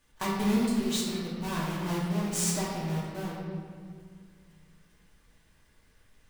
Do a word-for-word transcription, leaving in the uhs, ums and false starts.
I can intuit through the mind, my voice stuck in my throat.